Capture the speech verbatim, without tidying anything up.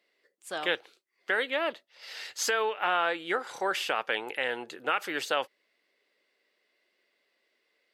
So good. Very good. So uh, you're horse shopping, and not for yourself.